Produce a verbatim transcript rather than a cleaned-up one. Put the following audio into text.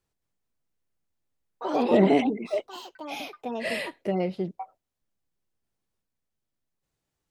对对，是